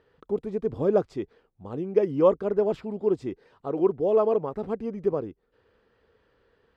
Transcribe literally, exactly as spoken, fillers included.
করতে যেতে ভয় লাগছে। মালিঙ্গা ইয়র্কার দেওয়া শুরু করেছে আর ওর বল আমার মাথা ফাটিয়ে দিতে পারে।